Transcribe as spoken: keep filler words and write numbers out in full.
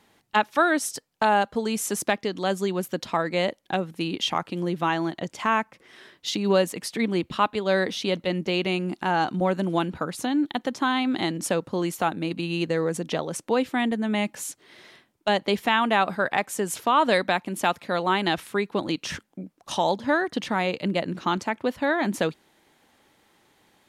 At first, uh, police suspected Leslie was the target of the shockingly violent attack. She was extremely popular. She had been dating uh, more than one person at the time, and so police thought maybe there was a jealous boyfriend in the mix. But they found out her ex's father back in South Carolina frequently tr- called her to try and get in contact with her, and so